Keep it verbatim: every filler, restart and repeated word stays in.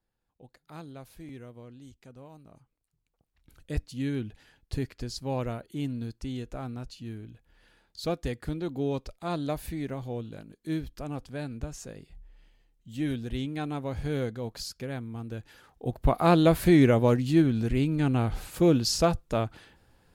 och alla fyra var likadana. Ett hjul tycktes vara inuti ett annat hjul, så att det kunde gå åt alla fyra hållen utan att vända sig. Hjulringarna var höga och skrämmande, och på alla fyra var hjulringarna fullsatta